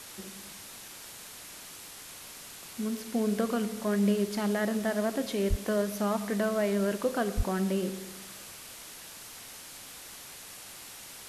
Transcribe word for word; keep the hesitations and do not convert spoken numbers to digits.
ముందు స్పూన్తో కలుపుకోండి. చల్లారిన తర్వాత చేత్తో సాఫ్ట్ డవ్ అయ్యే వరకు కలుపుకోండి.